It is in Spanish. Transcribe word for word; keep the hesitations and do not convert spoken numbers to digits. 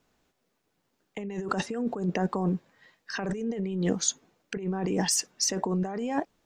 En educación cuenta con: jardín de niños, primarias, secundaria